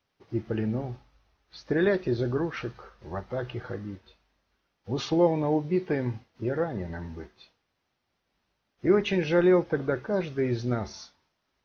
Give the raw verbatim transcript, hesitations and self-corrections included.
и плену, стрелять из игрушек, в атаке ходить, условно убитым и раненым быть. И очень жалел тогда каждый из нас,